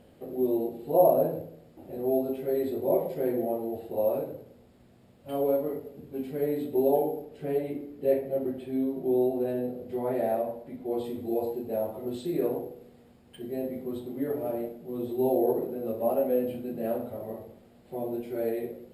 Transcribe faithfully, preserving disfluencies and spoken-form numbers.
will flood, and all the trays above tray one will flood. However, the trays below tray deck number two will then dry out because you've lost the downcomer seal. Again, because the weir height was lower than the bottom edge of the downcomer from the tray